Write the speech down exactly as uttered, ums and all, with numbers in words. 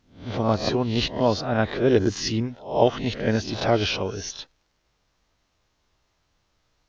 Informationen nicht nur aus einer Quelle beziehen, auch nicht, wenn es die Tagesschau ist.